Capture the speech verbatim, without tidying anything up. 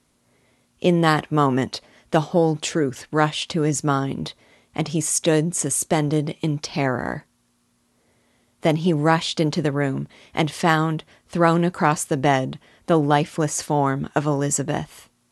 In that moment, the whole truth rushed to his mind, and he stood suspended in terror. Then he rushed into the room and found, thrown across the bed, the lifeless form of Elizabeth.